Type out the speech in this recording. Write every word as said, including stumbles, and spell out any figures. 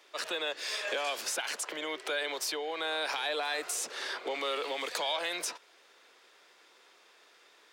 Nach den ja, sechzig Minuten Emotionen, Highlights, die wir, die wir hatten.